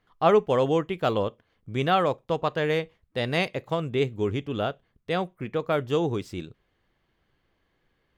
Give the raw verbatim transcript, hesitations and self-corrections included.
আৰু পৰৱৰ্তী কালত বিনা ৰক্তপাতেৰে তেনে এখন দেশ গঢ়ি তোলাত তেওঁ কৃতকাৰ্যও হৈছিল।